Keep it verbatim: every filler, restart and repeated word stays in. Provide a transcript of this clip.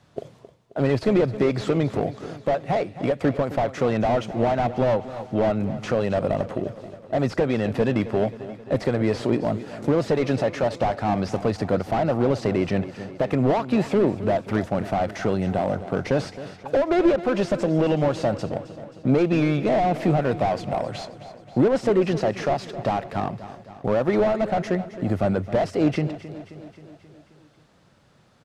I mean, it's going to be a big swimming pool. But hey, you got three point five trillion dollars. Why not blow one trillion dollars of it on a pool? I mean, it's going to be an infinity pool. It's going to be a sweet one. real estate agents I trust dot com is the place to go to find a real estate agent that can walk you through that three point five trillion dollars purchase, or maybe a purchase that's a little more sensible. Maybe, yeah, a few hundred thousand dollars. real estate agents I trust dot com. Wherever you are in the country, you can find the best agent